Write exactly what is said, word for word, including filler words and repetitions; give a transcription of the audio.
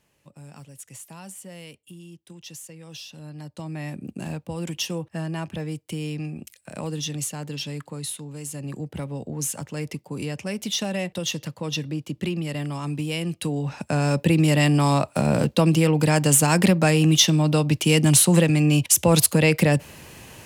atletske staze i tu će se još na tome području napraviti određeni sadržaji koji su vezani upravo uz atletiku i atletičare. To će također biti primjereno ambijentu, primjereno tom dijelu grada Zagreba i mi ćemo dobiti jedan suvremeni sportsko-rekreativni